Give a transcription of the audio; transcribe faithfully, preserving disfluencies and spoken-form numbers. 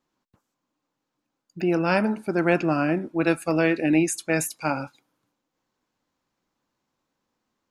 The alignment for the Red Line would have followed an east-west path.